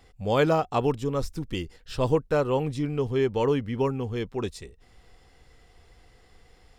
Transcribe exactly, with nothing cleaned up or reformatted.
ময়লা আবর্জনার স্তূপে শহরটার রঙজীর্ণ হয়ে বড়ই বিবর্ণ হয়ে পড়েছে